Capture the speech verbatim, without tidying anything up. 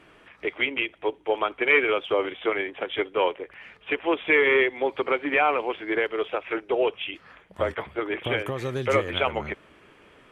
e quindi può, può mantenere la sua versione di sacerdote. Se fosse molto brasiliano forse direbbero sacerdoci, qualcosa del qualcosa genere. Del Però genere, diciamo ma... che